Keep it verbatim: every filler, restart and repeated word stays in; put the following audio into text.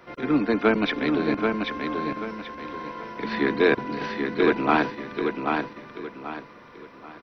You don't think very much of me, do you? Very much of me, do you? Very much of me, do you? If you did, if you did, do it live, do it live, do it live.